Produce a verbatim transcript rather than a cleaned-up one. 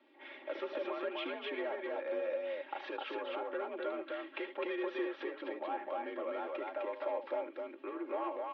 Essa semana, Essa semana tive até é, assessor lá perguntando o que poderia ser feito no bairro para melhorar, o que estava faltando.